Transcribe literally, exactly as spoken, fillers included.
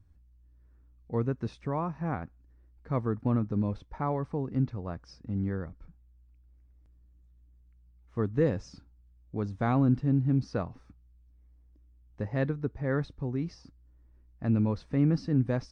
or that the straw hat covered one of the most powerful intellects in Europe. For this was Valentin himself, the head of the Paris police and the most famous investigator